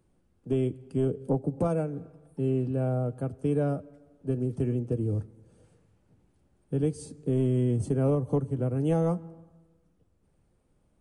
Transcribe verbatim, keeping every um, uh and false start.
de que ocuparan eh, la cartera del Ministerio del Interior. El ex eh, senador Jorge Larrañaga,